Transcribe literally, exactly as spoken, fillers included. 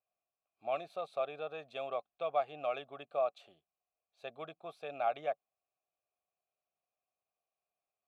ମଣିଷ ଶରୀରରେ ଯେଉଁ ରକ୍ତବାହୀ ନଳୀଗୁଡ଼ିକ ଅଛି ସେଗୁଡ଼ିକୁ ସେ ନାଡ଼ି